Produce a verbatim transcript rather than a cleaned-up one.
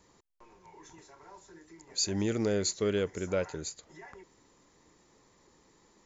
всемирная история предательств